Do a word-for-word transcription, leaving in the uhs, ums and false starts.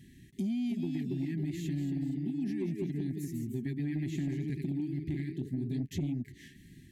I dowiadujemy się dużo informacji. Dowiadujemy się, że technologia piratów, modem Ching,